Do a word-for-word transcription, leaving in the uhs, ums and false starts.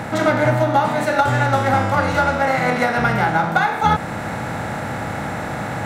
My beautiful mom, que se lamen, I love your heart party. Yo los veré el día de mañana. Bye.